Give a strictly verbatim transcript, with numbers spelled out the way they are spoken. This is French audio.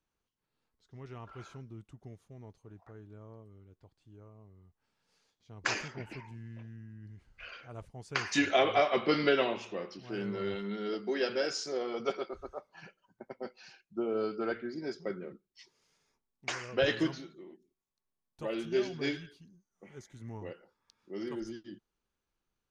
Parce que moi j'ai l'impression de tout confondre entre les paellas, euh, la tortilla. Euh, j'ai l'impression qu'on fait du à la française. Tu, un, un, un peu de mélange, quoi. Tu ouais, fais une, ouais. une bouillabaisse de, de, de la cuisine espagnole. Voilà, bah écoute, exemple, tortilla, bah, des, des... Excuse-moi. Ouais. Vas-y, vas-y.